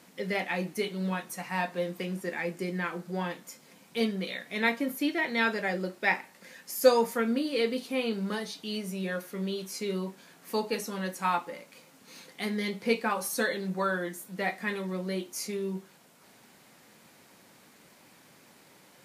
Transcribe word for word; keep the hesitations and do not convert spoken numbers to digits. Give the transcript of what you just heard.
that I didn't want to happen, things that I did not want in there. And I can see that now that I look back. So for me, it became much easier for me to focus on a topic and then pick out certain words that kind of relate to